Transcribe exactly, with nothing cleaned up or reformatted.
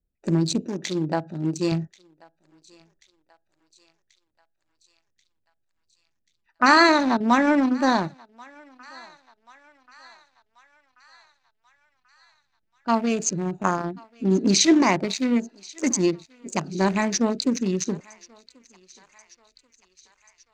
怎么去布置你的房间？啊，毛茸茸的，啊，我也喜欢花。你你是买的是自己养的，还是说就是一束？